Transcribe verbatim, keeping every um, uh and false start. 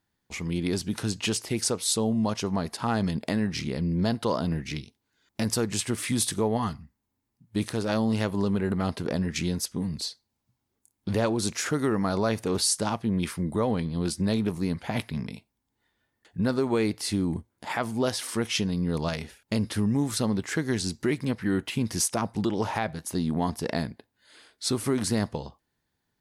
social media is because it just takes up so much of my time and energy and mental energy. And so I just refuse to go on because I only have a limited amount of energy and spoons. That was a trigger in my life that was stopping me from growing and was negatively impacting me. Another way to have less friction in your life and to remove some of the triggers is breaking up your routine to stop little habits that you want to end. So for example,